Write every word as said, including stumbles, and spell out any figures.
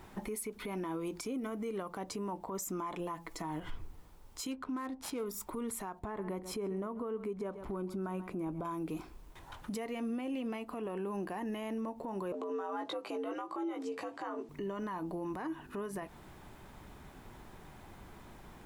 Nyathi Cyprian Awiti nodhi loka timo kos mar laktar. Chik mar chiew skul sa apar gachiel nogol gi japuonj Mike Nyabange. Jariemb meli Michael Olunga ne en mokwongo e boma wato kendo nokonyo ji kaka Lona Agumba, Rosa